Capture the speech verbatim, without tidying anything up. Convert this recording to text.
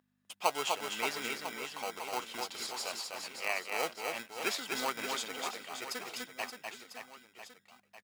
published an amazing book called The Four Keys to Success in an A I World, and this is more than just a guide. It's a deep